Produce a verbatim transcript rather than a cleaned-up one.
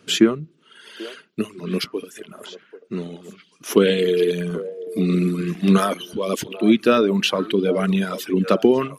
No, no, no os puedo decir nada. No, fue un, una jugada fortuita de un salto de Bania a hacer un tapón